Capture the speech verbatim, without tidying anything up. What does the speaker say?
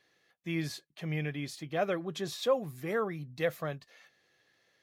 these communities together, which is so very different